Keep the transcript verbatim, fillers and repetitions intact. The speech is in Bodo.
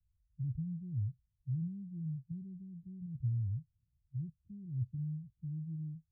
बिथांजोआ जिनै जुन नैरोजा गु मायथाइयाव जितु लाइसिनि सुजुगिरि